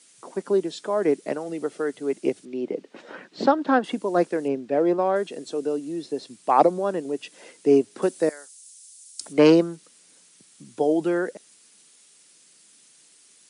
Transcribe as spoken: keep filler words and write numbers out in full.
quickly discard it and only refer to it if needed. Sometimes people like their name very large, and so they'll use this bottom one in which they've put their name bolder